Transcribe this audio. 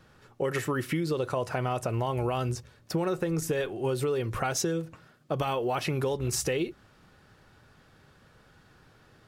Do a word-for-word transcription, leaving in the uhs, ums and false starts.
or just refusal to call timeouts on long runs. It's one of the things that was really impressive about watching Golden State